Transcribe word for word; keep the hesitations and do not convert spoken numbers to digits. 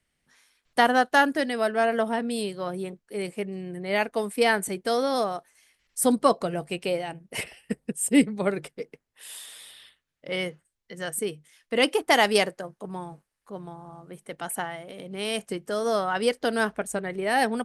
tarda tanto en evaluar a los amigos y en, en generar confianza y todo, son pocos los que quedan. Sí, porque es, es así. Pero hay que estar abierto, como, como, viste, pasa en esto y todo, abierto a nuevas personalidades. Uno